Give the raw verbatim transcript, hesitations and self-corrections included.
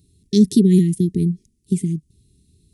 I'll keep my eyes open, he said.